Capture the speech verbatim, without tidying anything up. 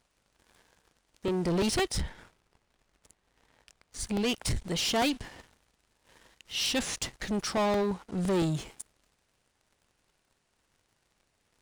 then delete it, select the shape, Shift Control V.